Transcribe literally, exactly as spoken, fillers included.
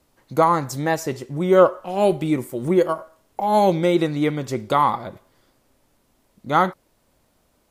God's message. We are all beautiful. We are all made in the image of God. God